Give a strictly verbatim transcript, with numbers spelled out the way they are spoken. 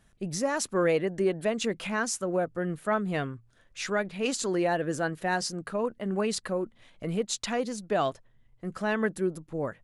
Exasperated, the adventurer cast the weapon from him, shrugged hastily out of his unfastened coat and waistcoat, and hitched tight his belt, and clambered through the port.